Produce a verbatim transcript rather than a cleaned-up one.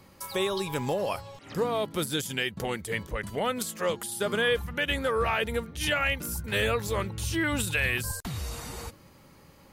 fail even more. Proposition eight point eight point one, stroke seven A, forbidding the riding of giant snails on Tuesdays.